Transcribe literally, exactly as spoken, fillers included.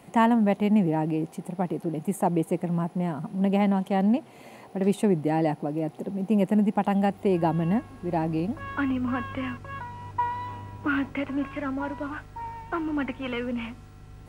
තාලම වැටෙන්නේ විරාගයේ චිත්‍රපටය තුල. ඉතින් සබ්බේසේකර මහත්මයා මුණ ගැහෙනවා කියන්නේ අපේ විශ්වවිද්‍යාලයක් වගේ අතරම. ඉතින් එතනදී පටන් ගත්තේ ගමන විරාගයෙන්. අනේ මහත්තයා. මහත්තයාට මෙච්චර අමාරු බව අම්මා මට කියලා එව්වේ නැහැ.